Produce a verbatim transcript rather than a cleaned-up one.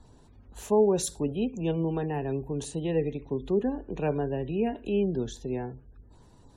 Fou escollit i el nomenaren conseller d'Agricultura, Ramaderia i Indústria.